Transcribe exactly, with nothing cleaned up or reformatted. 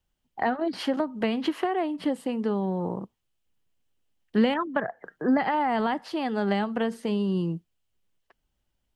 É um estilo bem diferente, assim, do. Lembra. le- É, latino, lembra, assim.